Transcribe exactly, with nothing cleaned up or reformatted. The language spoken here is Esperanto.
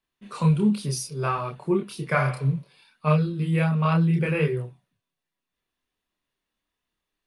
kondukis la kulpigaton al lia malliberejo.